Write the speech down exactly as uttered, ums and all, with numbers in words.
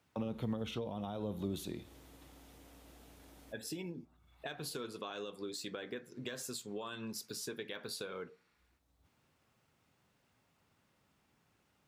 on a commercial on I Love Lucy. I've seen episodes of I Love Lucy, but I get, guess this one specific episode.